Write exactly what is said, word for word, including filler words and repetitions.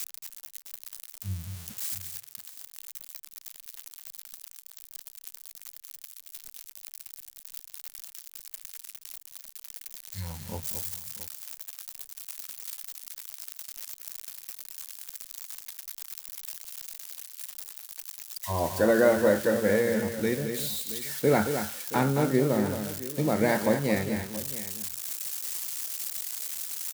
Ồ, ồ, ồ. Ồ, cái đó cái có vẻ hợp lý đấy. Tức là anh nó, kiểu là, nếu mà ra khỏi nhà nha